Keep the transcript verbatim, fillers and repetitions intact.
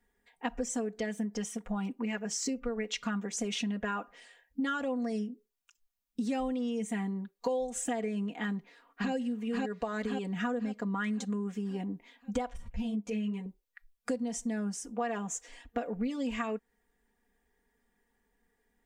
episode doesn't disappoint. We have a super rich conversation about not only yonis and goal setting and how you view how, your body how, and how to make a mind movie and depth painting and goodness knows what else, but really how